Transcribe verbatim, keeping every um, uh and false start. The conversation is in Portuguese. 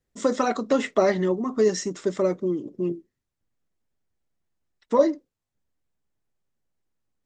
Foi falar com teus pais, né? Alguma coisa assim, tu foi falar com, com... Foi?